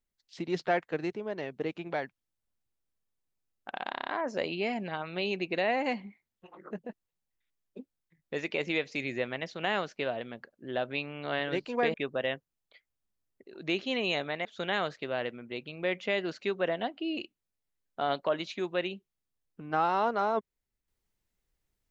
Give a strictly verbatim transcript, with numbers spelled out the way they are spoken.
Series start कर दी थी मैंने, ब्रेकिंग बैड। आ, सही है, नाम में ही दिख रहा है। वैसे कैसी वेब सीरीज है? मैंने सुना है उसके बारे में, लविंग उस ब्रेकिंग पे बैड। के ऊपर है। देखी नहीं है, मैंने सुना है उसके बारे में। ब्रेकिंग बैड शायद उसके ऊपर है ना, कि कॉलेज के ऊपर ही। ना ना,